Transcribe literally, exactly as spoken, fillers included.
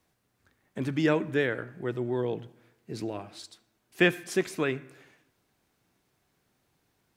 and to be out there where the world is lost. Fifth, sixthly,